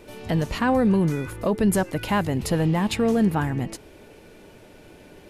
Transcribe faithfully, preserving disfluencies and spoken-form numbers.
and the power moonroof opens up the cabin to the natural environment.